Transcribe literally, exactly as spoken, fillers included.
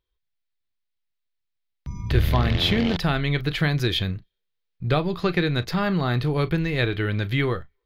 To fine-tune the timing of the transition, double-click it in the timeline to open the editor in the viewer.